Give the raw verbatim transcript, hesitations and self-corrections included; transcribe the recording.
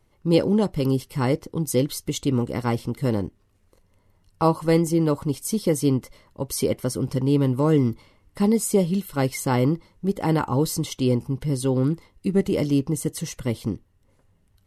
mehr Unabhängigkeit und Selbstbestimmung erreichen können. Auch wenn sie noch nicht sicher sind, ob sie etwas unternehmen wollen, kann es sehr hilfreich sein, mit einer außenstehenden Person über die Erlebnisse zu sprechen.